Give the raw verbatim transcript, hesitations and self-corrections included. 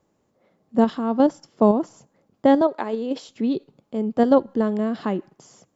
The Harvest Force Telok Ayer Street and Telok Blangah Heights